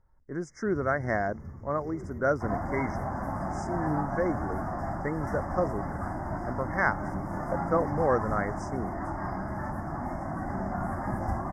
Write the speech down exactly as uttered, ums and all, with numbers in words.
It is true that I had, on at least a dozen occasions, seen vaguely things that puzzled me, and perhaps that felt more than I had seen.